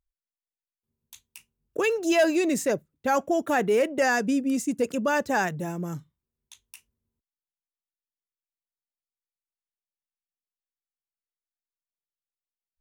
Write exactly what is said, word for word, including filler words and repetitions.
Ƙungiyar UNICEF ta koka da yadda B B C ta ƙi ba ta dama.